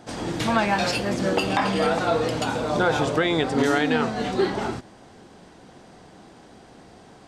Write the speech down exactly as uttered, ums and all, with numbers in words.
Oh my gosh, it is really young. No, she's bringing it to me right now.